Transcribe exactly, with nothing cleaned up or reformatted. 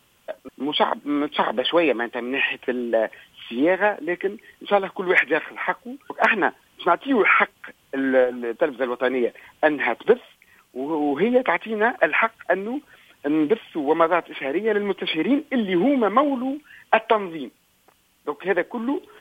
مصعبة شوية معناتها من ناحية الصياغة، لكن إن شاء الله كل واحد ياخذ حقه. احنا مش نعطيه حق التلفزة الوطنية أنها تبث، وهي تعطينا الحق أنه نبثوا ومضات إشهارية للمستشارين اللي هما مولوا التنظيم. دونك هذا كله